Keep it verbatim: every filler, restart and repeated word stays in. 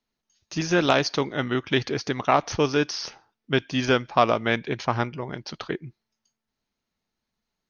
Diese Leistung ermöglicht es dem Ratsvorsitz, mit diesem Parlament in Verhandlungen zu treten.